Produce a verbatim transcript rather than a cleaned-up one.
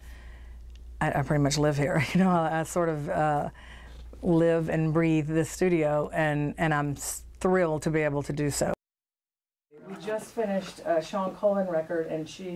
I, I pretty much live here. You know, I, I sort of uh, live and breathe this studio, and, and I'm thrilled to be able to do so. We just finished a Sean Cullen record, and she